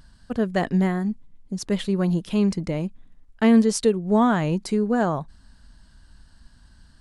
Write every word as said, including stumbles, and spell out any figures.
What of that man, especially when he came today, I understood why too well.